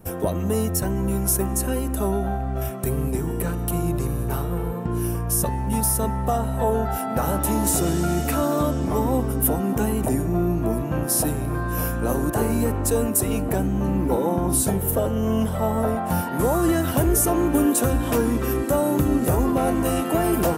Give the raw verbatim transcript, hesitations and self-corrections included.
還未曾完成砌圖，定了格紀念那十月十八號那天，誰給我放低了滿是留低一張紙跟我說分開，我也狠心搬出去，當有萬里歸來。